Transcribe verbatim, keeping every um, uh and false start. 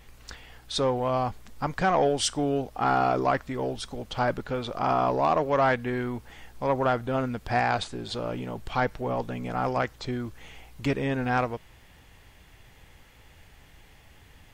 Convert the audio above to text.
So uh, I'm kind of old school. I like the old school type because uh, a lot of what I do, a lot of what I've done in the past is uh, you know, pipe welding, and I like to get in and out of a